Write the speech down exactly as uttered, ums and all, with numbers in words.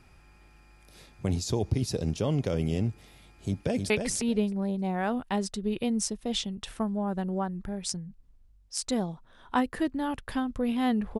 When he saw Peter and John going in, he begged exceedingly narrow, as to be insufficient for more than one person. Still, I could not comprehend